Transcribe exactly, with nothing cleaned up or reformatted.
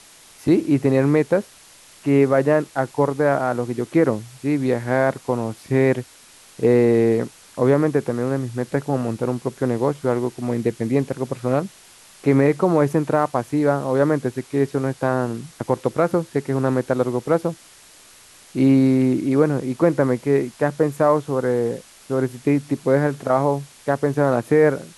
¿sí? Y tener metas que vayan acorde a, a lo que yo quiero, ¿sí? Viajar, conocer, eh, obviamente también una de mis metas es como montar un propio negocio, algo como independiente, algo personal, que me dé como esa entrada pasiva. Obviamente sé que eso no es tan a corto plazo, sé que es una meta a largo plazo. Y, y bueno, y cuéntame, ¿qué, qué has pensado sobre, sobre si te, te puedes dejar el trabajo? ¿Qué has pensado en hacer?